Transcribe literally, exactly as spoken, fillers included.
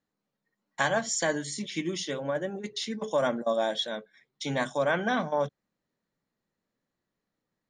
طرف صد و سی کیلوشه اومده میگه چی بخورم لاغر شم، چی نخورم نه ها.